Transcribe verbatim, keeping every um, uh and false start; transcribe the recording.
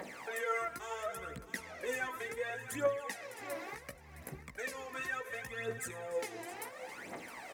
Clear on. Me have to get you. Me know me have to get you.